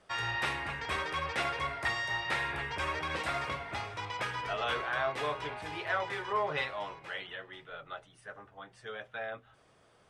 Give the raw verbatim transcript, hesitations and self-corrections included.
Hello and welcome to the Albion Roar here on Radio Reverb ninety-seven point two F M.